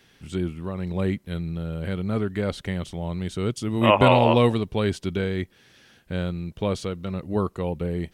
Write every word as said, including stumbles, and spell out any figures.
is running late and uh, had another guest cancel on me. So it's we've uh-huh. been all over the place today. And plus, I've been at work all day.